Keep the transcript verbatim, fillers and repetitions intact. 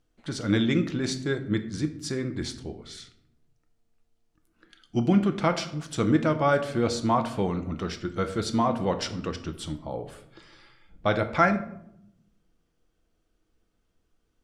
gibt es eine Linkliste mit siebzehn Distros. Ubuntu Touch ruft zur Mitarbeit für, Smartphone äh, für Smartwatch-Unterstützung auf. Bei der Pine